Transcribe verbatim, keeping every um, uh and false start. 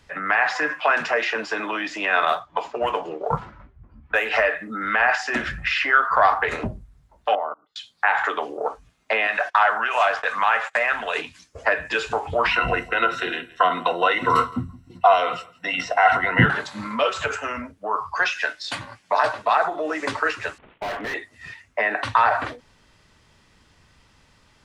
massive plantations in Louisiana before the war. They had massive sharecropping farms after the war. And I realized that my family had disproportionately benefited from the labor of these African Americans, most of whom were Christians, Bible-believing Christians like me. And I,